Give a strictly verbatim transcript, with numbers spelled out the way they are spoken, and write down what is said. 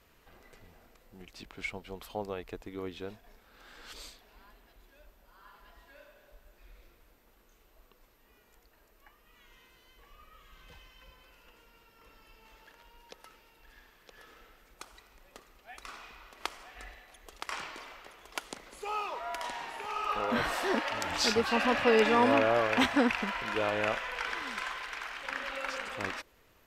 Multiple champion de France dans les catégories jeunes. La défense entre les jambes. Voilà, ouais. Derrière.